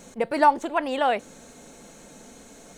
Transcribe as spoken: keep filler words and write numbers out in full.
เดี๋ยวไปลองชุดวันนี้เลย